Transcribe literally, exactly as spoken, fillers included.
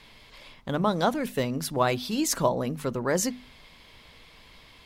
And among other things, why he's calling for the resignation